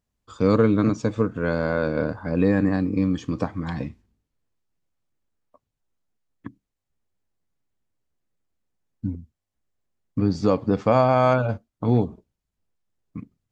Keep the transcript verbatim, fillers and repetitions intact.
الخيار اللي انا اسافر آه، حاليا يعني ايه مش متاح معايا. مم. بالظبط فا هو